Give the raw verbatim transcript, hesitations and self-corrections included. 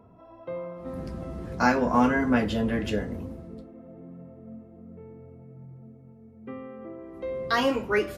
I will honor my gender journey. I am grateful